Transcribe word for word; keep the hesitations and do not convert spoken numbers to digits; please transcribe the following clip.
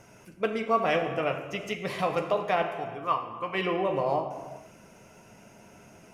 มันมีความหมายของผมแต่แบบจริงๆแล้วมันต้องการผมหรือเปล่าผมก็ไม่รู้อะหมอ